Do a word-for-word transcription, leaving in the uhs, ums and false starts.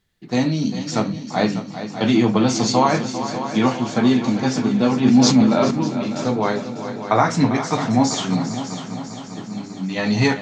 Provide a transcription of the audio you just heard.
تاني يكسبني عادي. فريق يبقى لسه صاعد يروح للفريق اللي كان كاسب الدوري الموسم اللي قبله يكسبه عادي، على عكس ما بيحصل في مصر. يعني هي